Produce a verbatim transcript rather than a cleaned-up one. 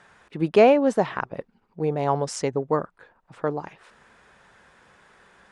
To be gay was the habit, we may almost say the work, of her life.